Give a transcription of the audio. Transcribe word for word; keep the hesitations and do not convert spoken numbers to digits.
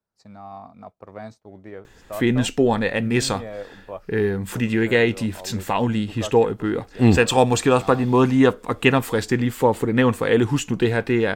finde sporene af nisser, øh, fordi de jo ikke er i de sådan, faglige historiebøger. Mm. Så jeg tror måske også bare din måde lige at, at genopfriske det lige for at få det nævnt for alle. Husk nu, det her det er